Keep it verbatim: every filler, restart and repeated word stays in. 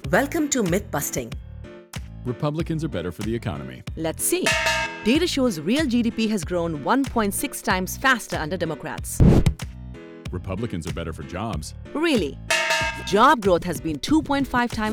Welcome to Myth Busting. Republicans are better for the economy. Let's see. Data shows real G D P has grown one point six times faster under Democrats. Republicans are better for jobs. Really? Job growth has been two point five times